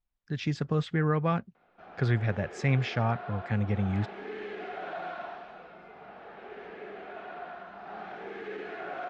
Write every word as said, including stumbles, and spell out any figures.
that she's supposed to be a robot? Because we've had that same shot where we're kind of getting used.